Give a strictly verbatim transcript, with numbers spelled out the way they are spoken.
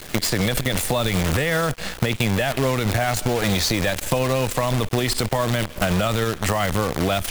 Significant flooding there, making that road impassable, and you see that photo from the police department. Another driver left